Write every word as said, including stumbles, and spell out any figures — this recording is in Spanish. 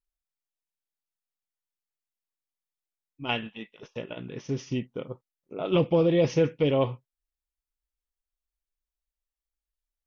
Maldita sea, la necesito. Lo, lo podría hacer, pero